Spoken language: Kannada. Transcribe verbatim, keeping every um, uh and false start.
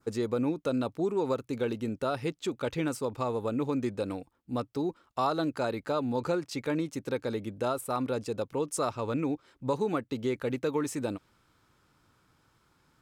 ಔರಂಗಜೇಬನು ತನ್ನ ಪೂರ್ವವರ್ತಿಗಳಿಗಿಂತ ಹೆಚ್ಚು ಕಠಿಣ ಸ್ವಭಾವವನ್ನು ಹೊಂದಿದ್ದನು ಮತ್ತು ಆಲಂಕಾರಿಕ ಮೊಘಲ್ ಚಿಕಣಿ ಚಿತ್ರಕಲೆಗಿದ್ದ ಸಾಮ್ರಾಜ್ಯದ ಪ್ರೋತ್ಸಾಹವನ್ನು ಬಹುಮಟ್ಟಿಗೆ ಕಡಿತಗೊಳಿಸಿದನು.